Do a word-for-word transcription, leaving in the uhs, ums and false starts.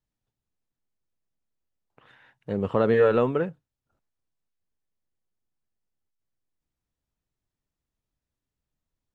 El mejor amigo del hombre.